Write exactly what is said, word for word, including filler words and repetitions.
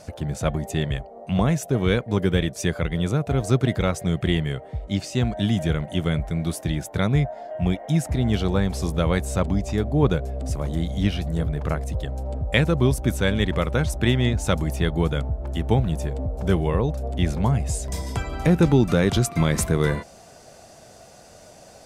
такими событиями. Майс ТВ благодарит всех организаторов за прекрасную премию, и всем лидерам ивент-индустрии страны мы искренне желаем создавать события года в своей ежедневной практике. Это был специальный репортаж с премии «События года». И помните, the world is mice. Это был дайджест Майс ТВ.